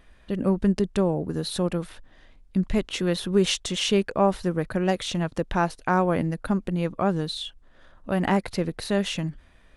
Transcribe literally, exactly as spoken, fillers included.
then opened the door with a sort of impetuous wish to shake off the recollection of the past hour in the company of others, or in active exertion.